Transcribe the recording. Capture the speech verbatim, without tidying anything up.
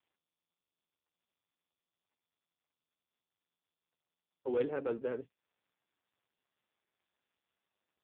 هو ايه الهبل ده؟